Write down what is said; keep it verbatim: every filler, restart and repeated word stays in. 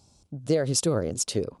They're historians too.